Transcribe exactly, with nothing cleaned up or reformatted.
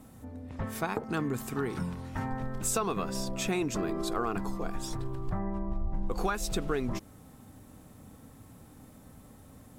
Fact number three. Some of us, changelings, are on a quest. A quest to bring